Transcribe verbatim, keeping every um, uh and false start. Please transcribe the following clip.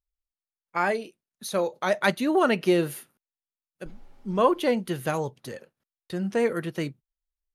I so I I do wanna give uh, Mojang developed it, didn't they? Or did they